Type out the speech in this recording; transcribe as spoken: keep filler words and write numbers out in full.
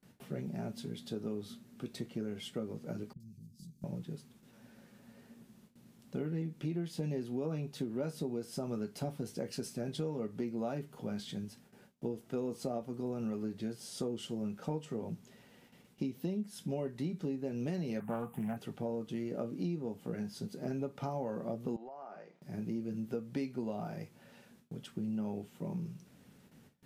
bring answers to those particular struggles as a clinical psychologist. Thirdly, Peterson is willing to wrestle with some of the toughest existential or big life questions, both philosophical and religious, social and cultural. He thinks more deeply than many about the anthropology of evil, for instance, and the power of the lie, and even the big lie, which we know from